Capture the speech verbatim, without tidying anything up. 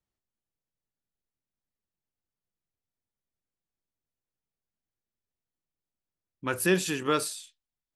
ما تسيرشش بس.